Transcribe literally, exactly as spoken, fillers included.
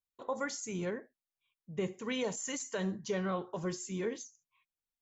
overseer, the three assistant general overseers,